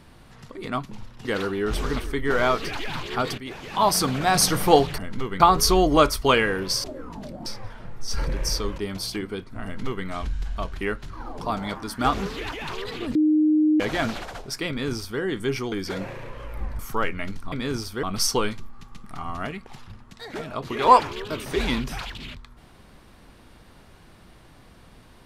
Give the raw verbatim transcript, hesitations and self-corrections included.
But, you know, we got our viewers. We're gonna figure out how to be awesome, masterful. Alright, moving. Console Let's Players. It's so damn stupid. Alright, moving on up here. Climbing up this mountain. Again, this game is very visually pleasing. Frightening. This game is very honestly. Alrighty. And up we go. Oh! That fiend!